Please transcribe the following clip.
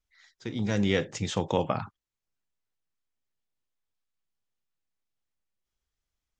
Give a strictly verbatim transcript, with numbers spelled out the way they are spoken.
这应该你也听说过吧？